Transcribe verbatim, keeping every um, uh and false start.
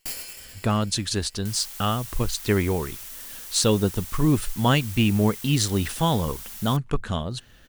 God's existence a posteriori, so that the proof might be more easily followed, not because